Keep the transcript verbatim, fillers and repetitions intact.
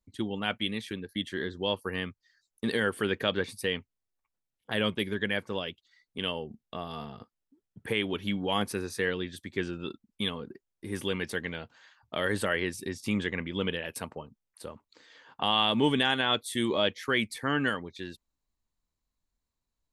two will not be an issue in the future as well for him, or for the Cubs, I should say. I don't think they're going to have to, like, you know, uh, pay what he wants necessarily just because of the, you know, his limits are going to, or his, sorry, his, his teams are going to be limited at some point. So uh, moving on now to uh, Trey Turner, which is